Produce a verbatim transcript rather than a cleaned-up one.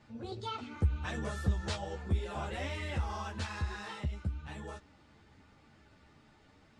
We get high. I want some more, we all day, all night. I want